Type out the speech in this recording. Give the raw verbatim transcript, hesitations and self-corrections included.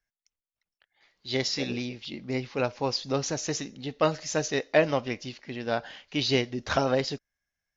J'ai ce livre, je- mais il faut la force. Donc ça, c'est, c'est- je pense que ça, c'est un objectif que je dois, que j'ai de travailler sur.